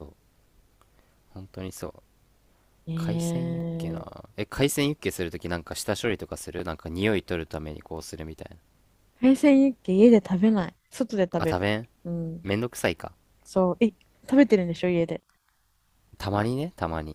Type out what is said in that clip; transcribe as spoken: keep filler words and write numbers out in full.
そう本当にそう。え海鮮ユッケー、な。え、海鮮ユッケするときなんか下処理とかする？なんか匂い取るためにこうするみたい海鮮ユッケ家で食べない。外で食な。あ、べる。食べん？うん。めんどくさいか。そう。え、食べてるんでしょ家で。たまにね、たまに。